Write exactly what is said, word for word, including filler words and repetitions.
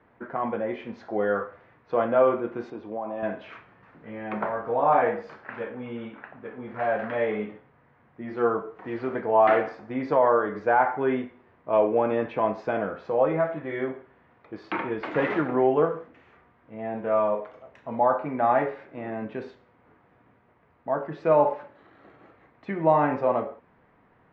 combination square, so I know that this is one inch. And our glides that we that we've had made, these are these are the glides. These are exactly uh, one inch on center. So all you have to do is, is take your ruler and uh, a marking knife and just mark yourself two lines on a